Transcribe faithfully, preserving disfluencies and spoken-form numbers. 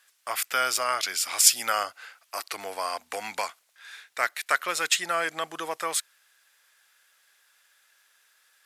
a v té záři zhasíná atomová bomba. Tak takhle začíná jedna budovatelská